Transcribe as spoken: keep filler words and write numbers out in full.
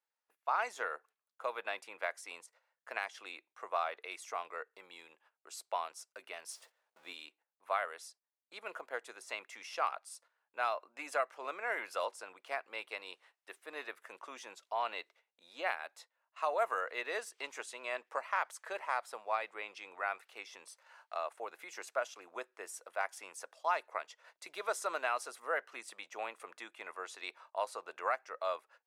Pfizer COVID nineteen vaccines can actually provide a stronger immune response against the virus, even compared to the same two shots. Now, these are preliminary results, and we can't make any definitive conclusions on it yet. However, it is interesting and perhaps could have some wide-ranging ramifications uh, for the future, especially with this vaccine supply crunch. To give us some analysis, we're very pleased to be joined from Duke University, also the director of